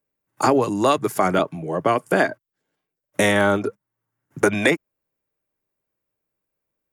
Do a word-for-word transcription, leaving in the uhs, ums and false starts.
I would love to find out more about that. And the nature